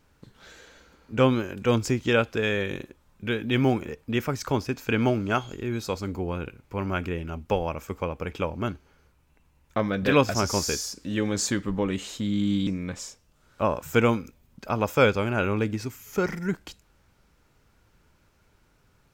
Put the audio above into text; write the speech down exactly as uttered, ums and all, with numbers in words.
De, de tycker att det, det, det, är många, det är faktiskt konstigt, för det är många i U S A som går på de här grejerna bara för att kolla på reklamen. Ja, men det, det låter fan alltså, konstigt. Jo, men Super Bowl är hinnes. Ja, för de, alla företagen här, de lägger så frukt